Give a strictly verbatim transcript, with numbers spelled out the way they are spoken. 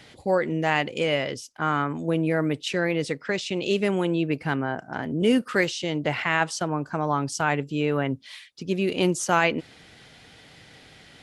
important that is um, when you're maturing as a Christian, even when you become a, a new Christian, to have someone come alongside of you and to give you insight